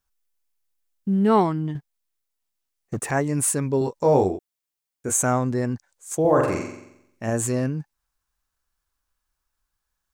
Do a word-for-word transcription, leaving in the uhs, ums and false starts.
Non. Italian symbol O, the sound in forty, as in